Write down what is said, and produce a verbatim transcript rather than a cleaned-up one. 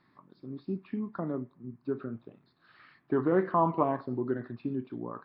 on this. And you see two kind of different things. They're very complex, and we're going to continue to work